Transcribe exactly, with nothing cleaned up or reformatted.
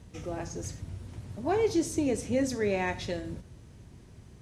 glasses. What did you see as his reaction